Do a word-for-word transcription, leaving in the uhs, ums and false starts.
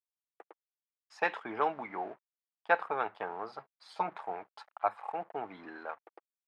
sept rue Jean Bouillot, quatre-vingt-quinze, cent trente à Franconville